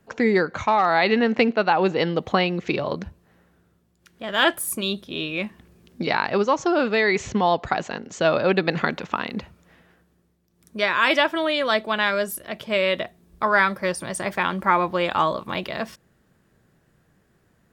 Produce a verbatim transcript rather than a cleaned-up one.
through your car. I didn't think that that was in the playing field. Yeah, that's sneaky. Yeah, it was also a very small present, so it would have been hard to find. Yeah, I definitely, like, when I was a kid around Christmas, I found probably all of my gifts.